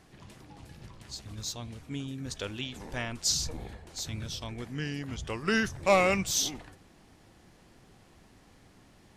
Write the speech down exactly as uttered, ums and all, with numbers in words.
Sing a song with me, Mister Leaf Pants. Sing a song with me, Mister Leaf Pants.